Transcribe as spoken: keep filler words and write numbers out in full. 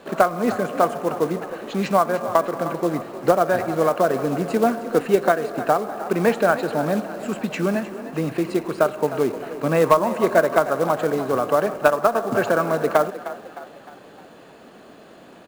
Spitalul nu este un spital suport COVID și nici nu avea paturi pentru COVID. Doar avea izolatoare. Gândiți-vă că fiecare spital primește în acest moment suspiciune de infecție cu SARS-CoV doi. Până evaluăm fiecare caz, avem acele izolatoare, dar odată cu creșterea numărului de cazuri,